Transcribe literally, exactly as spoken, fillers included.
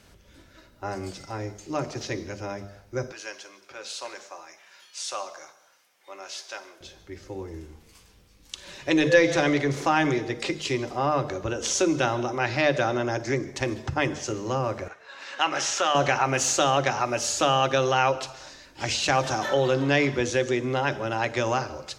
And I like to think that I represent and personify Saga when I stand before you. In the daytime you can find me at the kitchen Arga, but at sundown let my hair down and I drink ten pints of lager. I'm a Saga, I'm a Saga, I'm a Saga lout. I shout at all the neighbours every night when I go out.